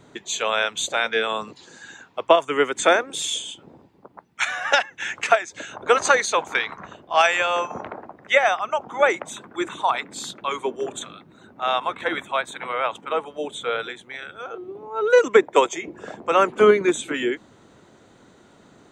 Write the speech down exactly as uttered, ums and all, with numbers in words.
which I am standing on above the River Thames. Guys, I've got to tell you something. I, um, yeah, I'm not great with heights over water. Uh, I'm okay with heights anywhere else, but over water leaves me a, a little bit dodgy. But I'm doing this for you.